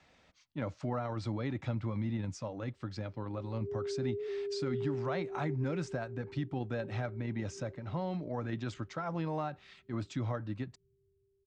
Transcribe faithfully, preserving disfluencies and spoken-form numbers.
you know, four hours away to come to a meeting in Salt Lake, for example, or let alone Park City. So you're right. I've noticed that, that people that have maybe a second home or they just were traveling a lot, it was too hard to get to.